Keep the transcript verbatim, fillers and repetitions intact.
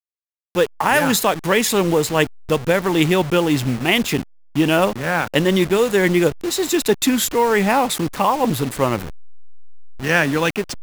But I yeah. always thought Graceland was like the Beverly Hillbillies mansion, you know? Yeah. And then you go there and you go, this is just a two-story house with columns in front of it. Yeah, you're like, it's